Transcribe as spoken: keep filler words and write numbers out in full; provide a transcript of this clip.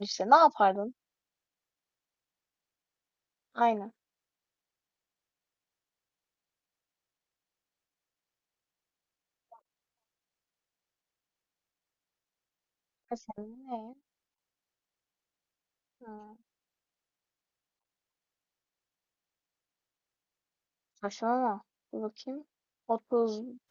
işte ne yapardın? Aynen. Mesela ne? Hmm. Saçmalama. Dur bakayım. otuz